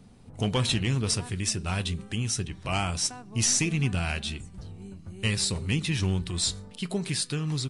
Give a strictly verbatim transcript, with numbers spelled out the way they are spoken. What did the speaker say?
compartilhando essa felicidade intensa de paz e serenidade. É somente juntos que conquistamos o